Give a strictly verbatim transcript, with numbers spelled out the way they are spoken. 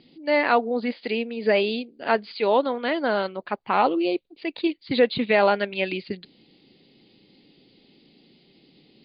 né, alguns streamings aí adicionam, né, na, no catálogo, e aí pode ser que se já tiver lá na minha lista de